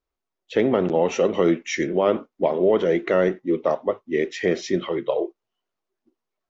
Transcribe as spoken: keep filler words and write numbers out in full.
請問我想去荃灣橫窩仔街要搭乜嘢車先去到